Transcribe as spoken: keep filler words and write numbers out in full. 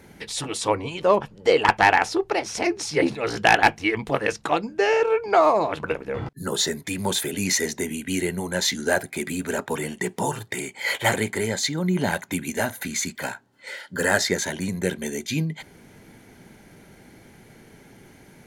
Su sonido delatará su presencia y nos dará tiempo de escondernos. Nos sentimos felices de vivir en una ciudad que vibra por el deporte, la recreación y la actividad física. Gracias al Inder Medellín,